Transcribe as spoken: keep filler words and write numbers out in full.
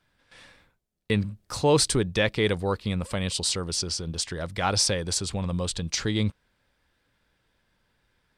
In close to a decade of working in the financial services industry, I've got to say this is one of the most intriguing